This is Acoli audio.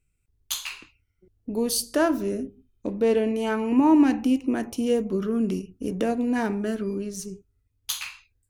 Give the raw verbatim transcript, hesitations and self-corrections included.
Gustave obedo niang mo madit ma tye Burundi i dog nam me Ruizi.